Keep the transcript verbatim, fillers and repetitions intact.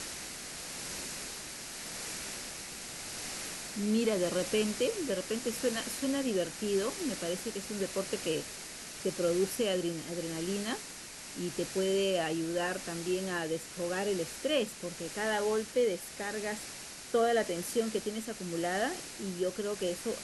Mira, de repente, de repente suena, suena divertido. Me parece que es un deporte que te produce adrena- adrenalina y te puede ayudar también a desfogar el estrés, porque cada golpe descargas toda la tensión que tienes acumulada y yo creo que eso